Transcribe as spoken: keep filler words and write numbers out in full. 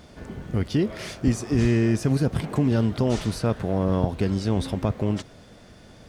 Ok. Et, et ça vous a pris combien de temps tout ça pour euh, organiser? On se rend pas compte.